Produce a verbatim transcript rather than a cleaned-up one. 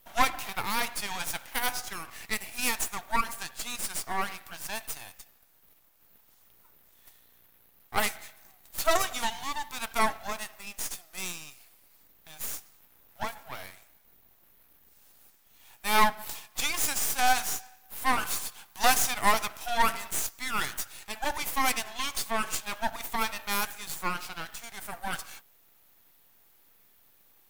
What can I do as a pastor to enhance the words that Jesus already presented? I'm telling you a little bit about what it means to me is one way. Now, Jesus says first, blessed are the poor in spirit. And what we find in Luke's version and what we find in Matthew's version are two different words.